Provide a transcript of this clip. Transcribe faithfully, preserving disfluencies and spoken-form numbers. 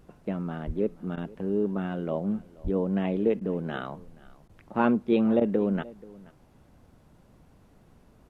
จะมายึดมาถือมาหลงอยู่ในฤดูหนาวความจริงฤดูหนาว